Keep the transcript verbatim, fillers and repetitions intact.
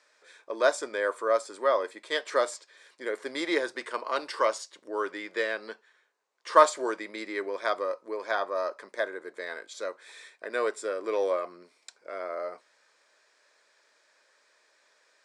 a lesson there for us as well. If you can't trust, you know, if the media has become untrustworthy, then trustworthy media will have a will have a competitive advantage. So I know it's a little um, uh,